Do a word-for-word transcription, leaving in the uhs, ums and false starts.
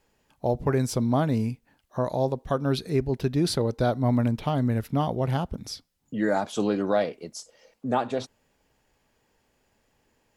all put in some money, are all the partners able to do so at that moment in time? And if not, what happens? You're absolutely right. It's not just